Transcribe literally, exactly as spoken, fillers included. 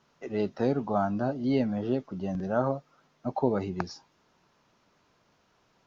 Leta y'u Rwanda yiyemeje kugenderaho no kubahiriza